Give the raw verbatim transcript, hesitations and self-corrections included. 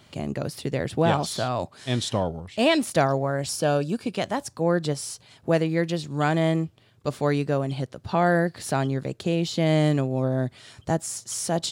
again goes through there as well. Yes. So and Star Wars. And Star Wars. So you could get, that's gorgeous, whether you're just running before you go and hit the parks on your vacation, or that's such